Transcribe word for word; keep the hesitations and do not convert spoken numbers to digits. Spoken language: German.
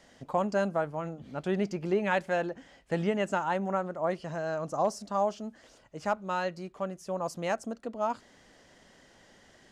Content, weil wir wollen natürlich nicht die Gelegenheit ver verlieren, jetzt nach einem Monat mit euch äh, uns auszutauschen. Ich habe mal die Kondition aus März mitgebracht.